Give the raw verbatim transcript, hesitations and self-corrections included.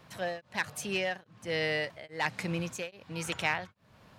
partir de la communauté musicale